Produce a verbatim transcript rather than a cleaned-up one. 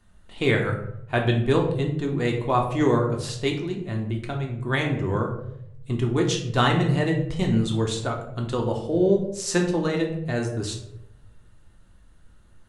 hair had been built into a coiffure of stately and becoming grandeur, into which diamond-headed pins were stuck until the whole scintillated as the